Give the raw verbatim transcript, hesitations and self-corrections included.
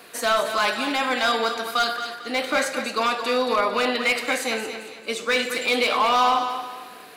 Self, like you never know what the fuck the next person could be going through, or when the next person is ready to end it all.